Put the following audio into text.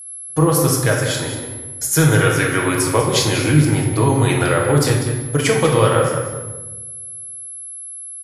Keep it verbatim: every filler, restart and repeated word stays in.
Просто сказочный. Сцены разыгрываются в обычной жизни, дома и на работе, причем по два раза.